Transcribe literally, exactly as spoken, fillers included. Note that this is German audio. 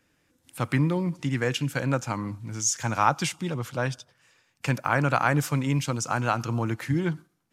Verbindungen, die die Welt schon verändert haben. Das ist kein Ratespiel, aber vielleicht kennt ein oder eine von Ihnen schon das eine oder andere Molekül.